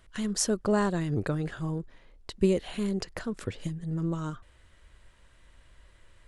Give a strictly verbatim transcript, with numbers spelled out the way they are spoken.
I am so glad I am going home, to be at hand to comfort him and mamma.